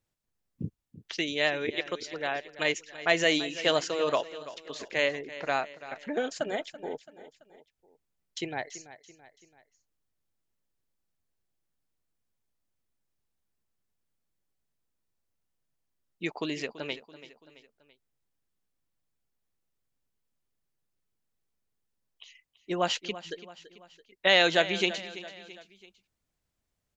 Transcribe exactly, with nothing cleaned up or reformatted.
Sim, é, eu iria para outros lugares, mas, mas aí, em relação à Europa, tipo, você quer ir pra, pra França, né? Tipo, que mais? E o Coliseu também. Eu acho que. É, eu já vi gente.